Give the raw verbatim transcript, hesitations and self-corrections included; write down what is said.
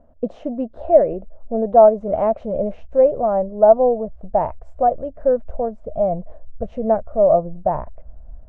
It should be carried, when the dog is in action, in a straight line level with the back, slightly curved towards the end, but should not curl over the back.